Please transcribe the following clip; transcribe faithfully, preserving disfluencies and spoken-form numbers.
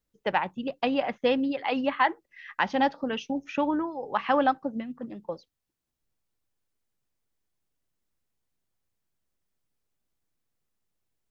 تبعتي لي اي اسامي لاي حد عشان ادخل اشوف شغله واحاول انقذ ما يمكن انقاذه.